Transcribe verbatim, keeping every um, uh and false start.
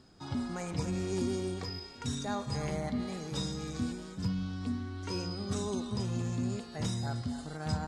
ไม่มีเจ้าแอบหนีทิ้งลูกหนีไปกับใคร